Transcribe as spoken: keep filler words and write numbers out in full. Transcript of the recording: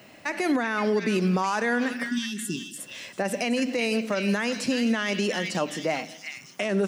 Second round will be modern classics. That's anything from nineteen ninety until today. And the